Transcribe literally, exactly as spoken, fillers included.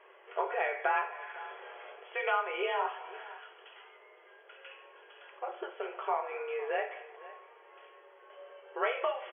Okay, back. Tsunami, yeah. Also some calming music. Rainbow